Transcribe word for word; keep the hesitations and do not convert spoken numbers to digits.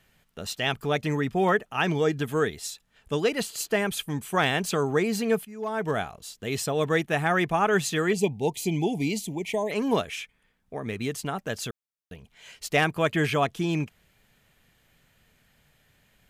The Stamp Collecting Report, I'm Lloyd DeVries. The latest stamps from France are raising a few eyebrows. They celebrate the Harry Potter series of books and movies, which are English. Or maybe it's not that surprising. Stamp collector Joachim